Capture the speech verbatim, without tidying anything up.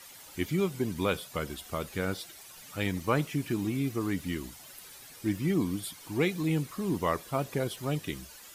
If you have been blessed by this podcast, I invite you to leave a review. Reviews greatly improve our podcast ranking